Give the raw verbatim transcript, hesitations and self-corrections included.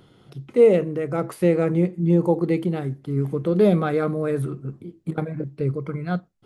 来て、で学生が入、入国できないっていうことで、まあ、やむを得ずい辞めるっていうことになっ